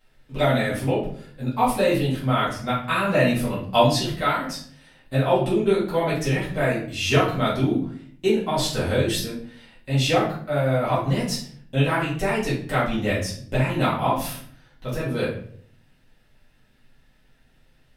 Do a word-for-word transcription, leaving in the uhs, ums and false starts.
Bruine Envelop, een aflevering gemaakt naar aanleiding van een ansichtkaart. En aldoende kwam ik terecht bij Jacques Madou in Aste-Heusden. En Jacques uh, had net een rariteitenkabinet bijna af. Dat hebben we